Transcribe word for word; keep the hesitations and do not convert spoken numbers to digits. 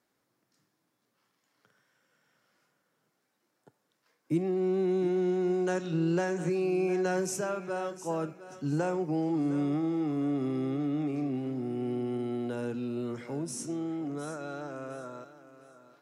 إن الذين سبقت لهم منا الحسنى